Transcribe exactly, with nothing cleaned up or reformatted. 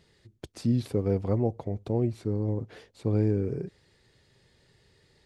Petit serait vraiment content, il serait, serait, euh,